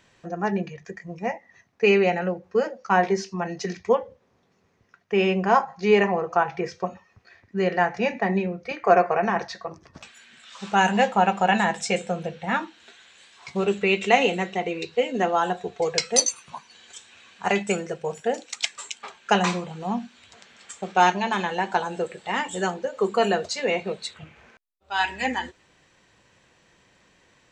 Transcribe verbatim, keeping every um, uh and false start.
அந்த மாதிரி நீங்கள் எடுத்துக்கோங்க. தேவையான அளவு உப்பு, கால் டீஸ்பூன் மஞ்சள் தூள், தேங்காய், ஜீரகம் ஒரு கால் டீஸ்பூன். இது எல்லாத்தையும் தண்ணி ஊற்றி கொர கொரன்னு அரைச்சிக்கணும். பாருங்கள், கொர கொரன்னு அரைச்சி எடுத்து வந்துட்டேன். ஒரு பிளேட்டில் எண்ணெய் தடவிட்டு இந்த வாழைப்பூ போட்டுட்டு அரைத்து விழுத போட்டு கலந்து விடணும். இப்போ பாருங்கள், நான் நல்லா கலந்து விட்டுட்டேன். இதை வந்து குக்கரில் வச்சு வேக வச்சுக்கணும். பாருங்கள், நல்